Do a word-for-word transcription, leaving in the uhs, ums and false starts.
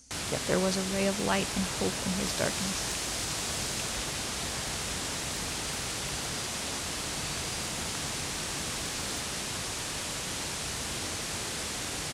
Yet there was a ray of light and hope in his darkness.